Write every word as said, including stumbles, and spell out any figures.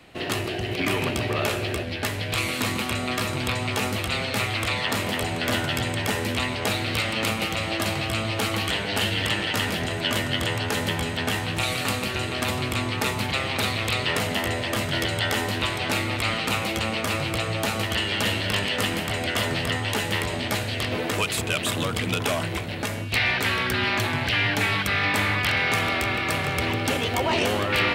Human blood. Footsteps lurk in the dark. Getting away!